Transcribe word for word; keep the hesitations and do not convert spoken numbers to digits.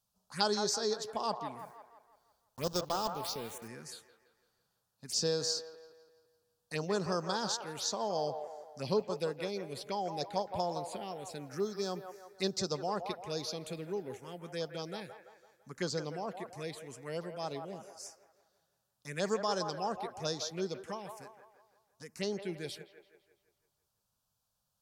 How do you say it's popular? Well, the Bible says this. It says, and when her masters saw the hope of their gain was gone, they caught Paul and Silas and drew them into the marketplace unto the rulers. Why would they have done that? Because in the marketplace was where everybody was. And everybody in the marketplace knew the prophet that came through this